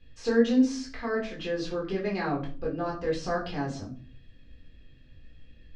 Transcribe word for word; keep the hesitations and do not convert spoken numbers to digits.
Surgeon's cartridges were giving out, but not their sarcasm.